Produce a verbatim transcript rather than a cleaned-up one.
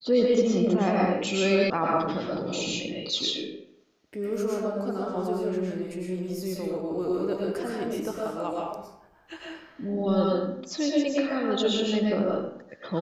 最近在追大部分都是美剧。比如说《快男好久》就是美剧，以至于我我我的我看的美剧都很老。我最近看的就是那个很